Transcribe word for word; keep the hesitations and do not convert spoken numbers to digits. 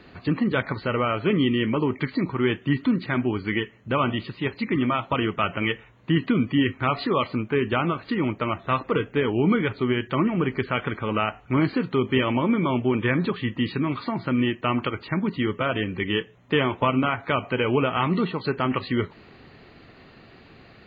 진텐자 컵사르바 전이니 말로 특징 코르의 디스툰 챔보즈게 다반디 시시역 찍으니마 화려 바탕에 디스툰 디 합시와슨테 자나치 용땅 사프르테 오메가 소베 당용머리케 사클 칼라 원서도 비야 마메망본 댐족시 디시능 상삼니 담적 챔부지요 바렌데게 대양 화르나 갑들의 올라 암도 쇼세 담적시요